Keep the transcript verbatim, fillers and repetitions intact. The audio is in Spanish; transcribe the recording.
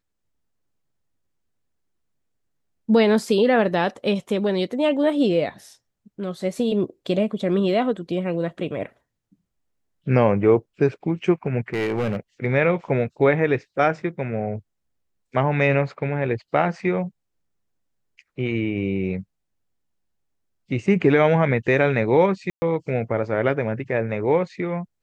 Bueno, sí, la verdad, este, bueno, yo tenía algunas ideas. No sé si quieres escuchar mis ideas o tú tienes algunas primero. No, yo te escucho como que, bueno, primero como cuál es el espacio, como más o menos cómo es el espacio y, y sí, qué le vamos a meter al negocio, como para saber la temática del negocio.